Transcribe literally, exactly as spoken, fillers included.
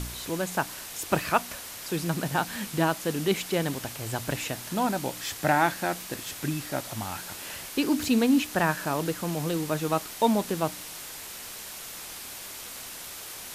slovesa sprchat, což znamená dát se do deště nebo také zapršet. No nebo špráchat, tedy šplíchat a máchat. I u příjmení špráchal bychom mohli uvažovat o motivaci